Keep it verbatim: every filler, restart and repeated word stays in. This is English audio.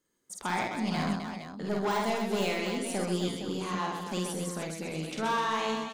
part, you know, the weather varies, so we, we have places where it's very dry,